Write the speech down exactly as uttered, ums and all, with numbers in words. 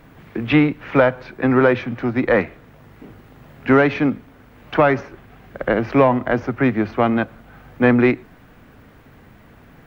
G flat in relation to the A. Duration twice as long as the previous one, namely